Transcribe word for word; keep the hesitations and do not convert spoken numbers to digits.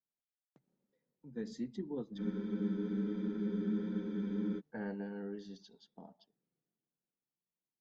The city was divided and a resistance party.